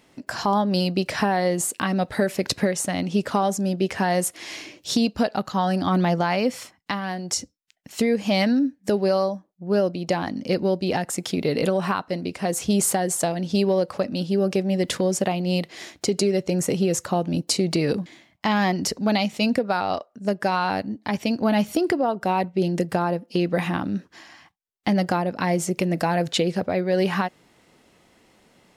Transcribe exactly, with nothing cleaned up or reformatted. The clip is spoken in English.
call me because I'm a perfect person. He calls me because he put a calling on my life, and through him, the will will be done. It will be executed. It'll happen because he says so, and he will equip me. He will give me the tools that I need to do the things that he has called me to do. And when I think about the God, I think when I think about God being the God of Abraham and the God of Isaac and the God of Jacob, I really had